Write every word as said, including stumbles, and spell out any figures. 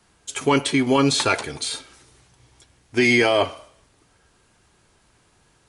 twenty-one seconds. The uh,